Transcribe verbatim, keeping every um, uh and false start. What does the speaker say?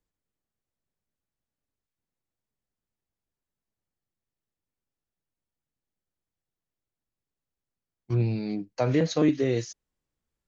Mm, también soy de